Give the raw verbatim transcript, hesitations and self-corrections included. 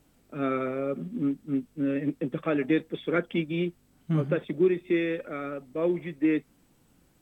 انتقال ډېر په سرعت کېږي او تاسو ګورئ چې باوجود د